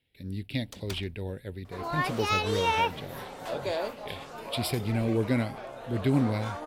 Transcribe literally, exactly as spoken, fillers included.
And you can't close your door every day. Principals have a really hard job. Okay. Yeah. She said, you know, we're gonna, we're doing well.